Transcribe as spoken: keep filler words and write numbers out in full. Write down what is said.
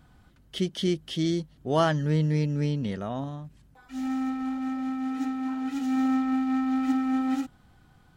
คีคีคีว่านุยนุยนุยเนี่ยหรอ